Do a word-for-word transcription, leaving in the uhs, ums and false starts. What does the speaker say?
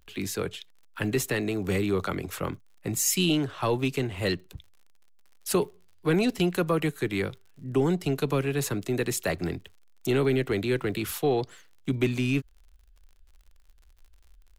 research, understanding where you are coming from, and seeing how we can help. So when you think about your career, don't think about it as something that is stagnant. You know, when you're twenty or twenty-four, you believe